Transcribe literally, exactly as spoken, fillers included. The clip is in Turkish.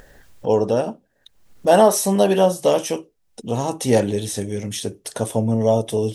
orada. Ben aslında biraz daha çok rahat yerleri seviyorum. İşte kafamın rahat ol